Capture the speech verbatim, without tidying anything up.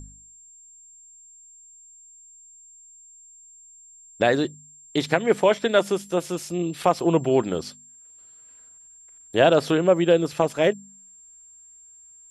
Na, also, ich kann mir vorstellen, dass es, dass es ein Fass ohne Boden ist. Ja, dass du immer wieder in das Fass rein.